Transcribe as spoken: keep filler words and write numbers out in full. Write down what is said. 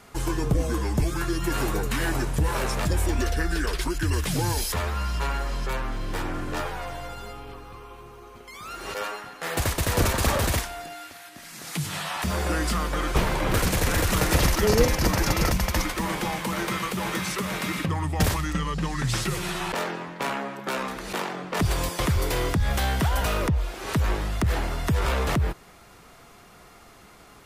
Full of moving, don't know me, they look at my being the clouds. Cup full of Henny, I drink and I drown. Daytime better come correct. If it don't involve money, then I don't accept. If it don't involve money, then I don't accept.